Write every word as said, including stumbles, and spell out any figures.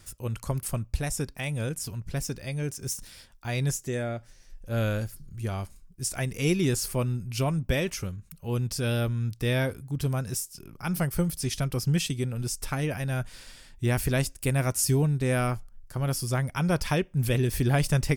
und kommt von Placid Angles. Und Placid Angles ist eines der, äh, ja, ist ein Alias von John Beltram. Und ähm, der gute Mann ist Anfang fünfzig, stammt aus Michigan und ist Teil einer, ja, vielleicht Generation der, kann man das so sagen, anderthalbten Welle vielleicht an, te-